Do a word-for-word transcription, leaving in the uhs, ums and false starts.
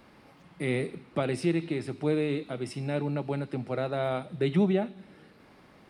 Eh, pareciera que se puede avecinar una buena temporada de lluvia.